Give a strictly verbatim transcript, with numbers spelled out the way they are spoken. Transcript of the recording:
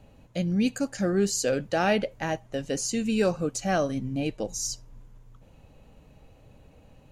Enrico Caruso died at the Vesuvio Hotel in Naples.